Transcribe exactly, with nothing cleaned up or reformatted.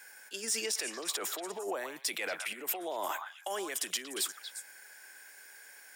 Easiest and most affordable way to get a beautiful lawn. All you have to do is